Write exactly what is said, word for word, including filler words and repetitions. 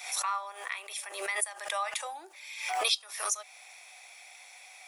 Frauen eigentlich von immenser Bedeutung, nicht nur für unsere